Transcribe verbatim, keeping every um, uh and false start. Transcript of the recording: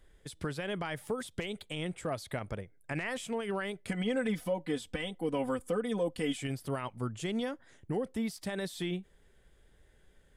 is presented by First Bank and Trust Company, a nationally ranked community-focused bank with over thirty locations throughout Virginia, Northeast Tennessee,